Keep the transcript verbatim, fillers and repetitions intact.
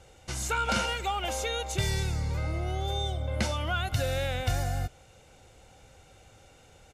Somebody gonna shoot you.